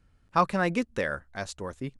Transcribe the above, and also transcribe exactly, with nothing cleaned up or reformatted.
"How can I get there?" asked Dorothy.